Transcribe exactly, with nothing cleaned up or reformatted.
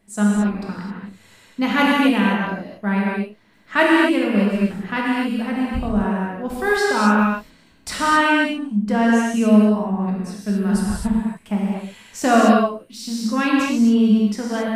at some point in time. Now, how do you get out of it, right? How do you get away from it? How do you, how do you pull out of it? Well, first off, time does heal all wounds for the most part, okay? So she's going to need to let